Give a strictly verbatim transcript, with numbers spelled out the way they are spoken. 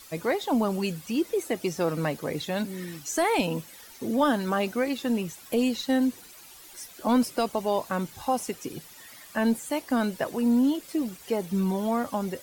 migration when we did this episode on migration, mm. saying, one, migration is ancient, unstoppable, and positive. And second, that we need to get more on the